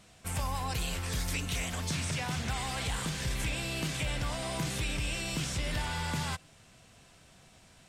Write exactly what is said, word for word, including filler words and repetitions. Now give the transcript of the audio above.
Fuori finché non ci si annoia, finché non finisce la